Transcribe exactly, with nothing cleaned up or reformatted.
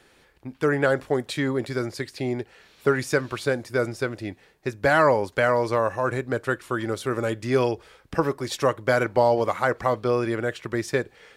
thirty-nine point two in two thousand sixteen, thirty-seven percent in two thousand seventeen. His barrels, barrels are a hard hit metric for, you know, sort of an ideal, perfectly struck batted ball with a high probability of an extra base hit.